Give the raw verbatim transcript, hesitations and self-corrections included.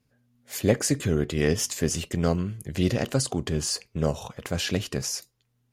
Flexicurity ist, für sich genommen, weder etwas Gutes noch etwas Schlechtes.